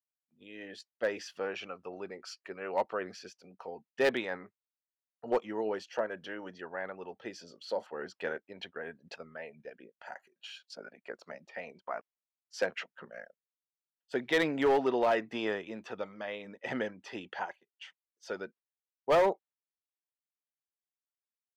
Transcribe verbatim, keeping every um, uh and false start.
used base version of the Linux G N U operating system called Debian. What you're always trying to do with your random little pieces of software is get it integrated into the main Debian package so that it gets maintained by central command. So getting your little idea into the main M M T package so that, well,